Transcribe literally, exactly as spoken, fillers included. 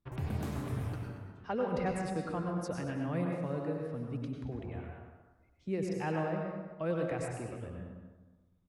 Hallo und herzlich willkommen zu einer neuen Folge von Wikipedia. Hier ist Aloy, eure Gastgeberin.